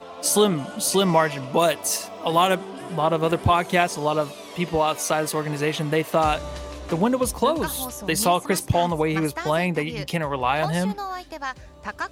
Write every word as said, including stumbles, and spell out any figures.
slim, slim margin. But a lot of, a lot of other podcasts, a lot of people outside this organization, they thought the window was closed. They saw Chris Paul and the way he was playing, that you can't rely on him.